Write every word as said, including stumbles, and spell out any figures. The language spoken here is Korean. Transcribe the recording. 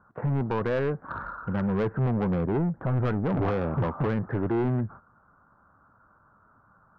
케니 버렐, 그 다음에 웨스 몽고메리. 전설이죠? 예, 뭐, 그랜트 그린.